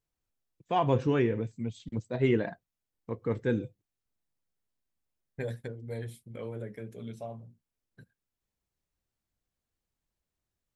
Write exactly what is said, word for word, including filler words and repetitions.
صعبة شوية بس مش مستحيلة يعني. فكرت لك. ماشي، من أولها كده تقول لي صعبة.